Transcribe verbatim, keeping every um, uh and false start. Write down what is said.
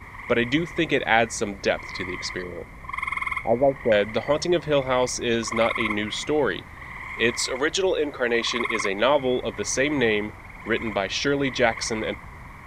but I do think it adds some depth to the experience. As I said, The Haunting of Hill House is not a new story. Its original incarnation is a novel of the same name, written by Shirley Jackson and